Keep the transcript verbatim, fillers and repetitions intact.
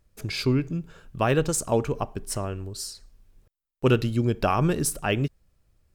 Schulden, weil er das Auto abbezahlen muss. Oder die junge Dame ist eigentlich